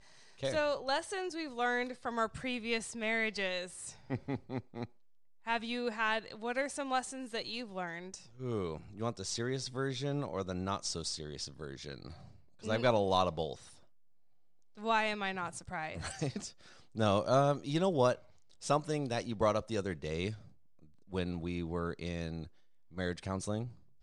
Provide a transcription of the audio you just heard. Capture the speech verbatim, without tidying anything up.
Okay. So, lessons we've learned from our previous marriages. Have you had, what are some lessons that you've learned? Ooh, you want the serious version or the not so serious version? Because mm. I've got a lot of both. Why am I not surprised? Right? No, um, you know what? Something that you brought up the other day when we were in marriage counseling